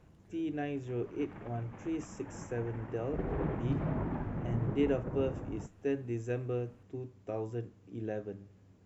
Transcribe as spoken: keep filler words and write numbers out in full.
T nine zero eight one three six seven D and date of birth is ten December two thousand eleven